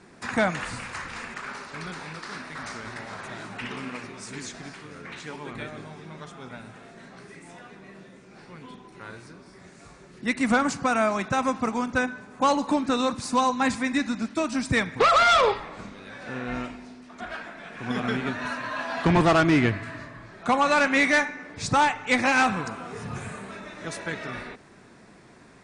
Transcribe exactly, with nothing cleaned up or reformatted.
Campos. Ainda tenho que serviço escrito, não gosto de dar. E aqui vamos para a oitava pergunta. Qual o computador pessoal mais vendido de todos os tempos? Uh, Commodore Amiga. Commodore Amiga. Commodore Amiga está errado. É o Spectrum.